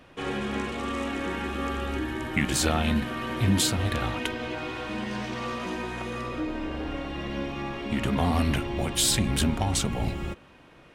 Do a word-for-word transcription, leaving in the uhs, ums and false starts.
You design inside out. You demand what seems impossible.